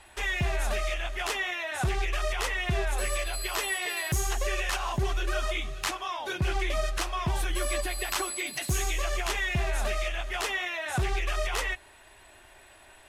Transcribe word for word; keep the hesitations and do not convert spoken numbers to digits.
Yeah. Stick it up, yo. Yeah. Stick it up, yo. Yeah. Stick it up, yo. Yeah. I did it all for the nookie. Come on, the nookie. Come on, so you can take that cookie and stick it up, yo. Yeah. Stick it up, yo. Yeah. Stick it up, yo.